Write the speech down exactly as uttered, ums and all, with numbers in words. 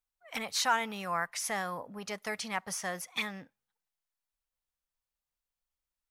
and it's shot in New York. So we did thirteen episodes, and